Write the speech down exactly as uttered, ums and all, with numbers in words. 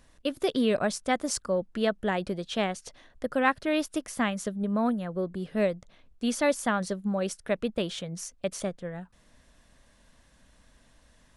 If the ear or stethoscope be applied to the chest, the characteristic signs of pneumonia will be heard. These are sounds of moist crepitations, et cetera.